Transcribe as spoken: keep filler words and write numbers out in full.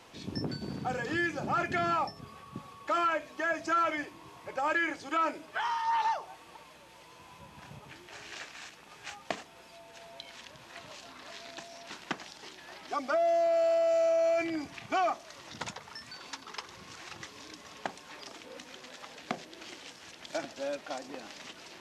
الرئيس الحركة قائد الجيش الشعبي لتحرير السودان. جنبين لا اهدى القاعدة.